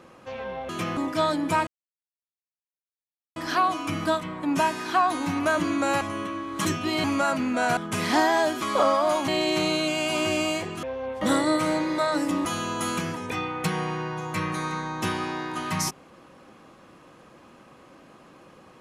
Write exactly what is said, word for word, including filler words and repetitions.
I'm going back home, going back home, mama, baby, mama, have only mama.